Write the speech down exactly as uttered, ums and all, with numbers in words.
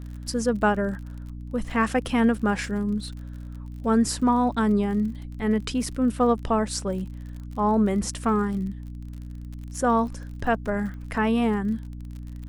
ounces of butter with half a can of mushrooms, one small onion, and a teaspoonful of parsley, all minced fine. Salt, pepper, cayenne.